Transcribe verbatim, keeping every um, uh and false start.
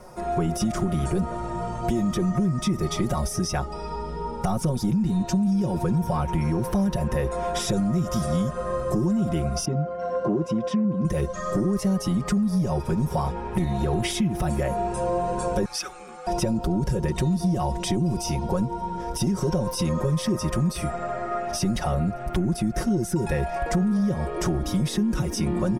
为基础理论，辩证论治的指导思想，打造引领中医药文化旅游发展的省内第一、国内领先、国际知名的国家级中医药文化旅游示范园。本项目将独特的中医药植物景观结合到景观设计中去，形成独具特色的中医药主题生态景观。